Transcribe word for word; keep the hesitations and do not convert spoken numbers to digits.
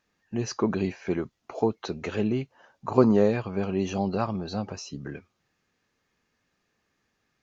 L'escogriffe et le prote grêlé grognèrent vers les gendarmes impassibles.